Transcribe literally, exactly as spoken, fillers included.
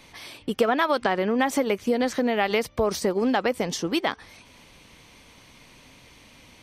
y que van a votar en unas elecciones generales por segunda vez en su vida.